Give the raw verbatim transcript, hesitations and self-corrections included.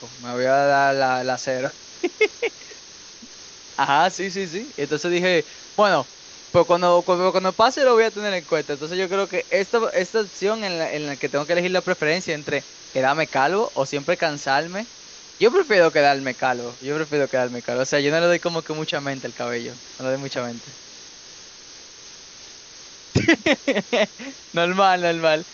me voy a dar la, la cero. Ajá, sí, sí, sí. Entonces dije, bueno, pues cuando, cuando, cuando pase lo voy a tener en cuenta. Entonces yo creo que esta, esta opción en la, en la que tengo que elegir la preferencia entre quedarme calvo o siempre cansarme, yo prefiero quedarme calvo. Yo prefiero quedarme calvo. O sea, yo no le doy como que mucha mente al cabello. No le doy mucha mente. Normal, normal.